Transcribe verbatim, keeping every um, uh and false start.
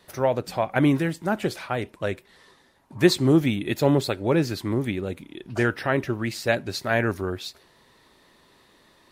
after all the talk, I mean, there's not just hype. Like, this movie, it's almost like, what is this movie? Like, they're trying to reset the Snyderverse.